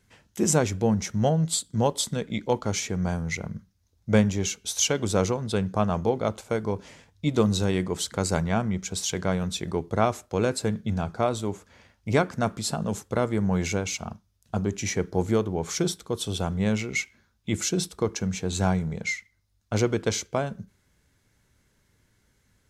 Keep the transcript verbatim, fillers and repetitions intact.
Ty zaś bądź mocny i okaż się mężem. Będziesz strzegł zarządzeń Pana Boga Twego, idąc za Jego wskazaniami, przestrzegając Jego praw, poleceń i nakazów, jak napisano w prawie Mojżesza, aby Ci się powiodło wszystko, co zamierzysz i wszystko, czym się zajmiesz, ażeby też Pan